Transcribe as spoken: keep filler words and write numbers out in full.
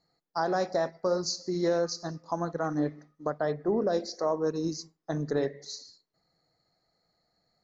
I like apples, pears, and pomegranate, but I do like strawberries and grapes.